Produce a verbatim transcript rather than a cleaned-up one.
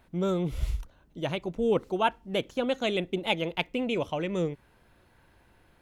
มึงอย่าให้กูพูดกูว่าเด็กที่ยังไม่เคยเรียนปริ้นแอคยัง acting ดีกว่าเขาเลยมึง